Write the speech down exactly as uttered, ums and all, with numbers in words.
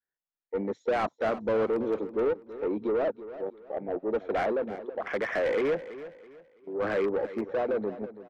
ان الساعة بتاعت باور رينجرز ديت هيجي وقت وهتبقى موجودة في العالم وهتبقى حاجة حقيقية، وهيبقى في فعلا